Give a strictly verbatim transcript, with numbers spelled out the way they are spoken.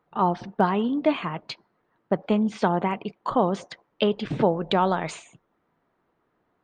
of buying the hat, but then saw that it cost eighty-four dollars.